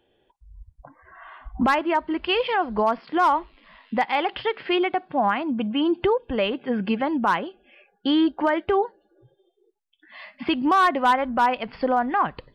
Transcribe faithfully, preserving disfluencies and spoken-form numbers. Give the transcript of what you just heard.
By the application of Gauss' law, the electric field at a point between two plates is given by E equal to sigma divided by epsilon naught.